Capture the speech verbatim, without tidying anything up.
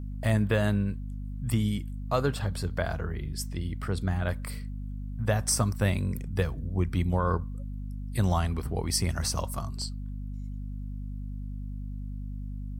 And then the other types of batteries, the prismatic, that's something that would be more in line with what we see in our cell phones.